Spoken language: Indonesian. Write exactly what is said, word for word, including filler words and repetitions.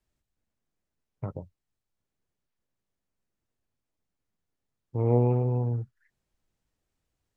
Apa? Oh,